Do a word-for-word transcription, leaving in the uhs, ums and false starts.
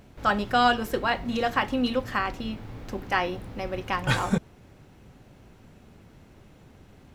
ตอนนี้ก็รู้สึกว่าดีแล้วค่ะที่มีลูกค้าที่ถูกใจในบริการของเรา